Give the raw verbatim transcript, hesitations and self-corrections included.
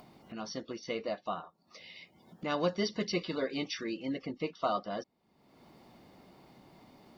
and I'll simply save that file. Now what this particular entry in the config file does